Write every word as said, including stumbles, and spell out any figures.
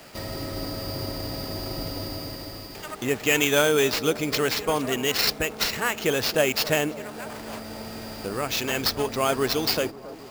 Yevgeny, though, is looking to respond in this spectacular stage ten. The Russian M Sport driver is also